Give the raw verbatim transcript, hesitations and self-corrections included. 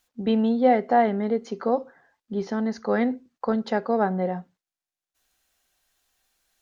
Bi mila eta hemeretziko Gizonezkoen Kontxako Bandera.